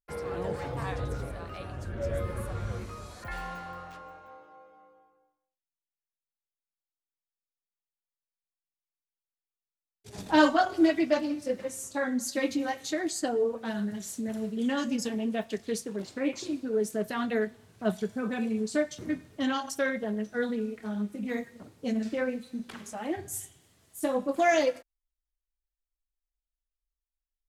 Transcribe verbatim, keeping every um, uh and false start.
Uh, welcome everybody to this term's Strachey lecture. So um, as many of you know, these are named after Christopher Strachey, who is the founder of the Programming Research Group in Oxford and an early um, figure in the theory of computer science. So before I